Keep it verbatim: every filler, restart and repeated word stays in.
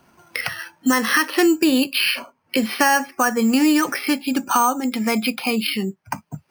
Manhattan Beach is served by the New York City Department of Education.